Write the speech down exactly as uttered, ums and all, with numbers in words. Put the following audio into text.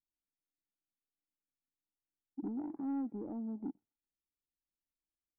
لا عادي أغلي.